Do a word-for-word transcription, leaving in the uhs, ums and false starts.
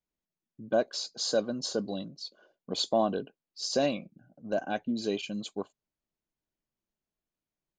Beck's seven siblings responded, saying the accusations were